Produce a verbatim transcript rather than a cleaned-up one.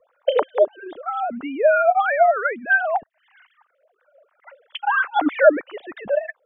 Yeah, I are right now. I'm sure McKissick is that.